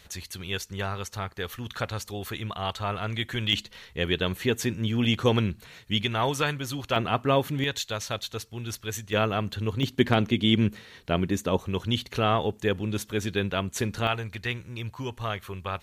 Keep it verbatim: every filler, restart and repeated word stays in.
hat sich zum ersten Jahrestag der Flutkatastrophe im Ahrtal angekündigt. Er wird am vierzehnten Juli kommen. Wie genau sein Besuch dann ablaufen wird, das hat das Bundespräsidialamt noch nicht bekannt gegeben. Damit ist auch noch nicht klar, ob der Bundespräsident am zentralen Gedenken im Kurpark von Bad